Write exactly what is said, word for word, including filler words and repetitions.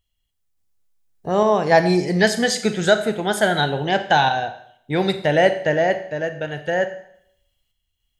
اه يعني الناس مسكت وزفته مثلا على الاغنيه بتاع يوم التلات تلات تلات بناتات.